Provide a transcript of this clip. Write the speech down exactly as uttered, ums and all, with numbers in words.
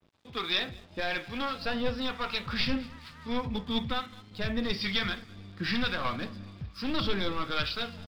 diye. Yani bunu sen yazın yaparken kışın bu mutluluktan kendini esirgeme. Kışın da devam et. Şunu da söylüyorum arkadaşlar.